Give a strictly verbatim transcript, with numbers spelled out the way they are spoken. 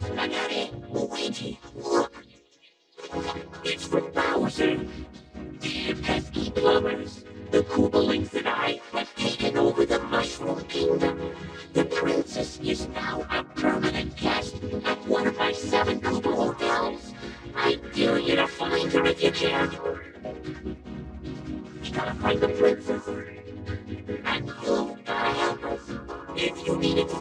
Magari, Luigi, look. It's from Bowser. The pesky plumbers. The Koopalings and I have taken over the Mushroom Kingdom. The princess is now a permanent guest at one of my seven Koopa hotels. I dare you to find her if you can. You gotta find the princess. And you gotta help us. If you need